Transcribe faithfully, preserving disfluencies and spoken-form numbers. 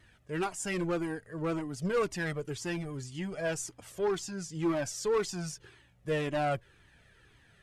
They're not saying whether whether it was military, but they're saying it was U S forces, U S sources that uh,